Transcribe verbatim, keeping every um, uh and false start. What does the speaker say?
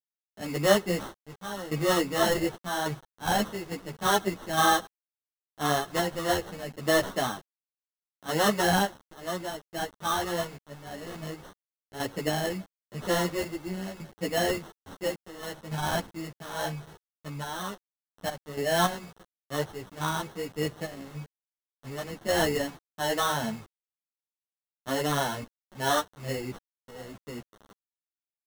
and the guy is kind of really good. It's kind of, I think it's a topic shot. Uh, guys are actually like the best shot. I love that. I love that got Tyler and, and that image uh, today. And so I did it again today. Six to less than half the time from now. That's eleven. That's just nine to fifteen. And let me tell you, hold on. Hold on. Not me. It's, it's